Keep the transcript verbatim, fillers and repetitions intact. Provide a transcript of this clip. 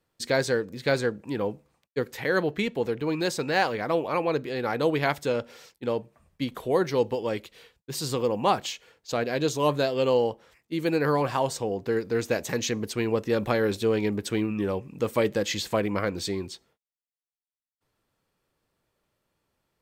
these guys are, these guys are, you know, they're terrible people. They're doing this and that. Like, I don't, I don't want to be, you know, I know we have to, you know, be cordial, but like, this is a little much. So I, I just love that little, even in her own household, there, there's that tension between what the Empire is doing and between, you know, the fight that she's fighting behind the scenes.